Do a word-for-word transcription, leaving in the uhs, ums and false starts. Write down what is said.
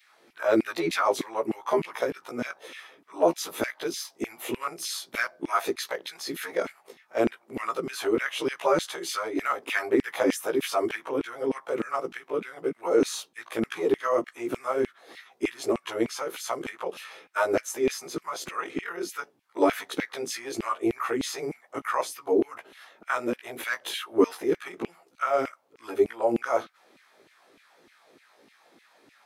And the details are a lot more complicated than that. Lots of factors influence that life expectancy figure, and one of them is who it actually applies to. So, you know, it can be the case that if some people are doing a lot better and other people are doing a bit worse, it can appear to go up even though it is not doing so for some people. And that's the essence of my story here, is that life expectancy is not increasing across the board, and that, in fact, wealthier people are living longer.